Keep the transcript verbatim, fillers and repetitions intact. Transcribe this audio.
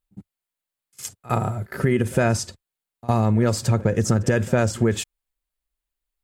uh, Creative Fest. Um, we also talk about It's Not Dead Fest, which